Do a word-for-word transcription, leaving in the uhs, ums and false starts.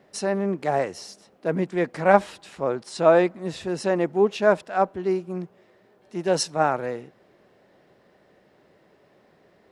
seinen Geist, damit wir kraftvoll Zeugnis für seine Botschaft ablegen, die das Wahre